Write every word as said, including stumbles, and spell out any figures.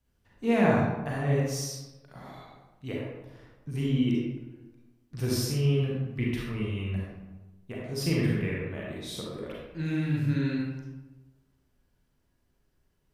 Yeah, and it's yeah. The the scene between yeah, the scene between David and Mandy is so good. Mhm.